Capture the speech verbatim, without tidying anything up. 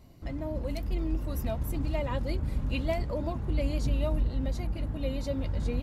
انه ولكن من نفوسنا، اقسم بالله العظيم الا الامور كلها هي جايه والمشاكل كلها هي جايه